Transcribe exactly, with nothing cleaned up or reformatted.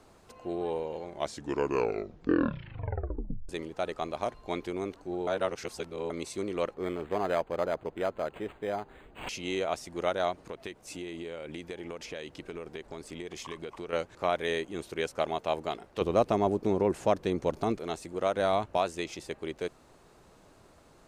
cu asigurarea de militare Kandahar, continuând cu aerarea misiunilor în zona de apărare apropiată a acesteia și asigurarea protecției liderilor și a echipelor de consiliere și legătură care instruiesc armata afgană. Totodată am avut un rol foarte important în asigurarea pazei și securității